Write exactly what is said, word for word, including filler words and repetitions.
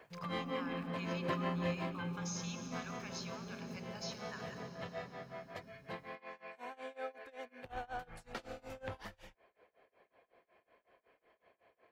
Condamnable des vide-greniers en principe à l'occasion de la fête nationale.